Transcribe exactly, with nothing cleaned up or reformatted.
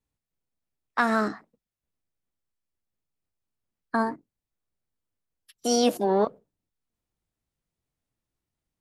啊啊，西服。